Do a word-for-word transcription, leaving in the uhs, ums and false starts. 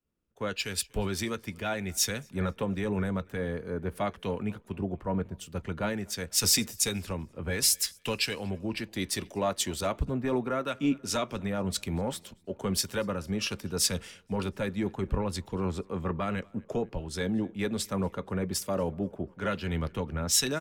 koja će povezivati Gajnice, jer na tom dijelu nemate de facto nikakvu drugu prometnicu, dakle Gajnice sa City centrom West. To će omogućiti cirkulaciju u zapadnom dijelu grada i zapadni Jarunski most, u kojem se treba razmišljati da se možda taj dio koji prolazi kroz Vrbane ukopa u zemlju, jednostavno kako ne bi stvarao buku građanima tog naselja.